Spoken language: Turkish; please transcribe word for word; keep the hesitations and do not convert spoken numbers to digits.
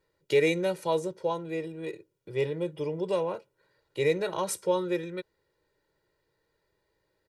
Gereğinden fazla puan verilme verilme durumu da var. Gereğinden az puan verilme